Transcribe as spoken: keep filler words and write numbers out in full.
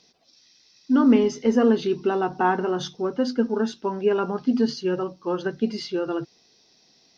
Només és elegible la part de les quotes que correspongui a l'amortització del cost d'adquisició de l'actiu.